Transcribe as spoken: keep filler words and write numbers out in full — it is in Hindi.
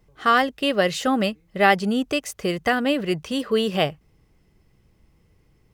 हाल के वर्षों में राजनीतिक स्थिरता में वृद्धि हुई है।